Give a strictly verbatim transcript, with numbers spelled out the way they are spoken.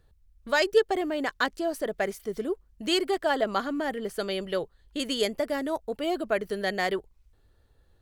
వైద్యపరమైన అత్యవసర పరిస్థితులు, దీర్ఘకాల మహమ్మారుల సమయంలో ఇది ఎంతగానో ఉపయోగపడుతుందన్నారు.